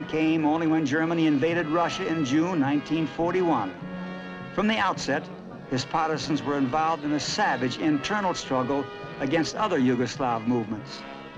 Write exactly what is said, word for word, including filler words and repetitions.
came only when Germany invaded Russia in June nineteen forty-one. From the outset, his partisans were involved in a savage internal struggle against other Yugoslav movements.